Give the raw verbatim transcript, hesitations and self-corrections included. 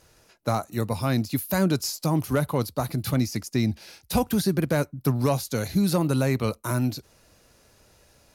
that you're behind. You founded Stomped Records back in twenty sixteen. Talk to us a bit about the roster, who's on the label, and